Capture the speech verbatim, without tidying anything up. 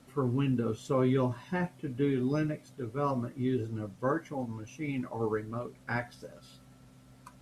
for Windows, so you'll have to do Linux development using a virtual machine or remote access.